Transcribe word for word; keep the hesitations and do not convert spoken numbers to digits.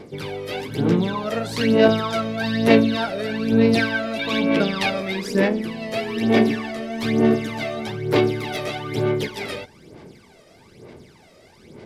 Morsiamen ja yljan kohtaamisen.